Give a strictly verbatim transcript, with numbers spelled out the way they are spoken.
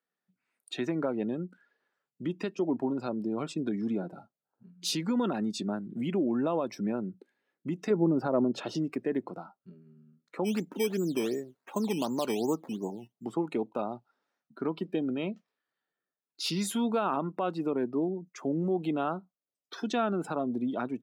제 생각에는 밑에 쪽을 보는 사람들이 훨씬 더 유리하다. 음. 지금은 아니지만 위로 올라와 주면 밑에 보는 사람은 자신 있게 때릴 거다. 음. 경기 풀어지는데 현금 만마를 얻어뜨리고 무서울 게 없다. 그렇기 때문에 지수가 안 빠지더라도 종목이나 투자하는 사람들이 아주